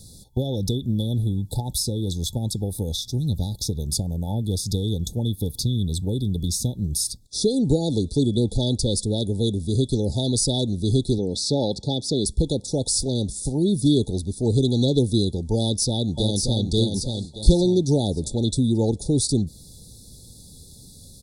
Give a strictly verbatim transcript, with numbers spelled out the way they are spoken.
Well, a Dayton man who cops say is responsible for a string of accidents on an August day in twenty fifteen is waiting to be sentenced. Shane Bradley pleaded no contest to aggravated vehicular homicide and vehicular assault. Cops say his pickup truck slammed three vehicles before hitting another vehicle broadside in downtown Dayton, killing the driver, twenty-two-year-old Kirsten